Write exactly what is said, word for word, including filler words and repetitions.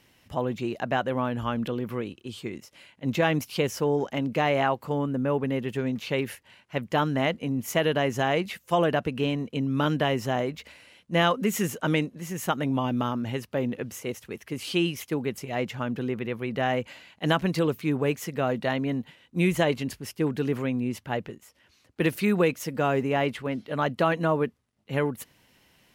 apology about their own home delivery issues. And James Chessell and Gai Alcorn, the Melbourne editor-in-chief, have done that in Saturday's Age, followed up again in Monday's Age. Now, this is, I mean, this is something my mum has been obsessed with because she still gets the Age home delivered every day. And up until a few weeks ago, Damien, newsagents were still delivering newspapers. But a few weeks ago, the Age went, and I don't know what Herald's